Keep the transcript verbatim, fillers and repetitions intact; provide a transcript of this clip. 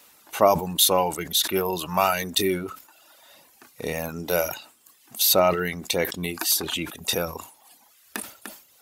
problem-solving skills of mine too, and uh, soldering techniques, as you can tell.